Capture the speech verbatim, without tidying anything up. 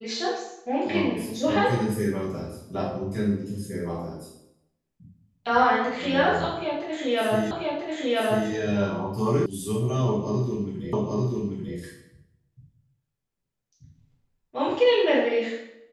اه ممكن بس ممكن زحل. الفيروتات، لا ممكن الفيروتات. اه عندك خيارات، آه اوكي اعطيني خيارات. في في آه، عطارد والزهرة والأرض والمريخ، والأرض والمريخ. ممكن المريخ.